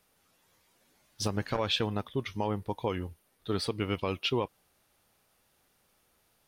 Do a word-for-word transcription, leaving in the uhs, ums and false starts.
"Zamykała się na klucz w małym pokoju, który sobie wywalczyła